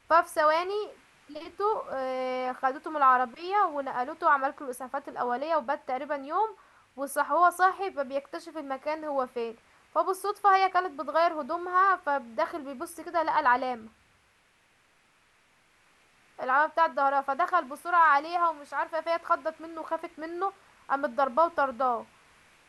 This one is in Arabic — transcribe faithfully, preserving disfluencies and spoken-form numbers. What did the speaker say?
ففي ثواني لقيته، آه، خدته من العربية ونقلته، عملت له الإسعافات الأولية وبات تقريبا يوم. وصح هو صاحي فبيكتشف المكان هو فين. فبالصدفة هي كانت بتغير هدومها، فداخل بيبص كده لقى العلامة، العلامة بتاعت ظهرها. فدخل بسرعة عليها ومش عارفة، فهي اتخضت منه وخافت منه، قامت ضرباه وطرداه.